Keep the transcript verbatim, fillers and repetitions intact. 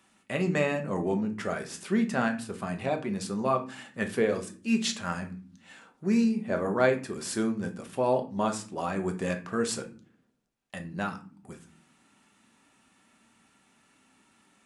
Any man or woman tries three times to find happiness in love and fails each time, we have a right to assume that the fault must lie with that person and not with